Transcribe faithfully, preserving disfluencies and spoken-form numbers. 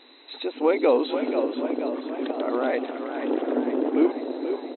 It's just the way it goes. All right. All right. All right. Move.